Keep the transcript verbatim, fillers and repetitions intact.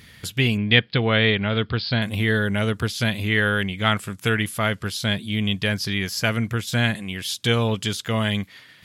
it's being nipped away, another percent here, another percent here, and you've gone from thirty-five percent union density to seven percent, and you're still just going